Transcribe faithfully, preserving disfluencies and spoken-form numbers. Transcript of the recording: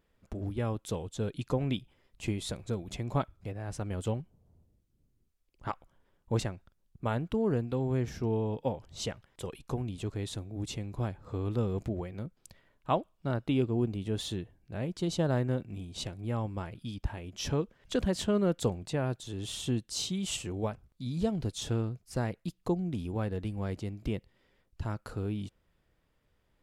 不要走这一公里去省这五千块，给大家三秒钟。好，我想蛮多人都会说，哦，想走一公里就可以省五千块，何乐而不为呢？好，那第二个问题就是，来，接下来呢，你想要买一台车，这台车呢总价值是七十万，一样的车在一公里外的另外一间店，它可以